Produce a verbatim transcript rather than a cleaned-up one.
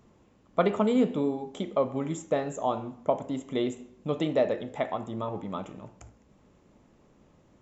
but they continued to keep a bullish stance on properties plays noting that the impact on demand would be marginal